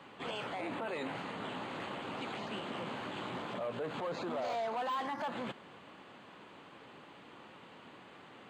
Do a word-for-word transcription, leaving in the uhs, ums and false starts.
later. Ano pa rin? sixty. Uh, breakfast sila. Eh, wala na sa